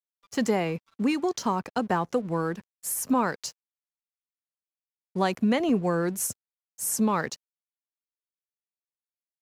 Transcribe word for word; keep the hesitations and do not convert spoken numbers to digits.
Today, we will talk about the word smart. Like many words, smart